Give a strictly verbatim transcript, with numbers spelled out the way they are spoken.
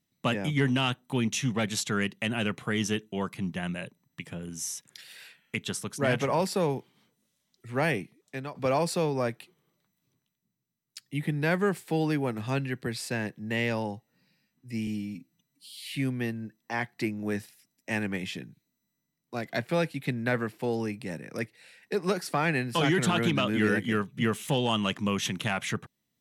but yeah. you're not going to register it and either praise it or condemn it because it just looks right. natural. But also, right, and but also like you can never fully one hundred percent nail the human acting with animation. Like I feel like you can never fully get it. Like it looks fine and it's oh, not you're talking about your like your your full on like motion capture.